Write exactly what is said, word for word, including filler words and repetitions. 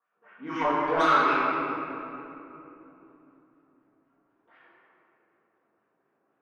You are dying.